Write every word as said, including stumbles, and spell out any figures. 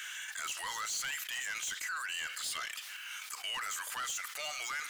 as well as safety and security at the site. The board has requested formal input